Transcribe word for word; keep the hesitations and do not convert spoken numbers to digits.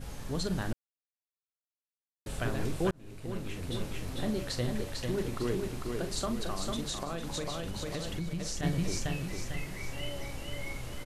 was a man of family connection and eccentric to a degree, but sometimes inspired questions as to his sanity.